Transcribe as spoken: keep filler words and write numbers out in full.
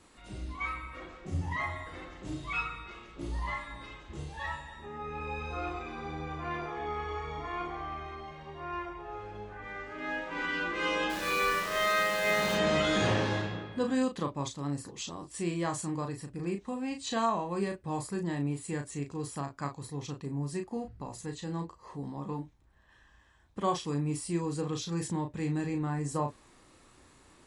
Dobro jutro, poštovani slušalci. Ja sam Gorica Pilipović, a ovo je posljednja emisija ciklusa Kako slušati muziku, posvećenog humoru. Prošlu emisiju završili smo primjerima iz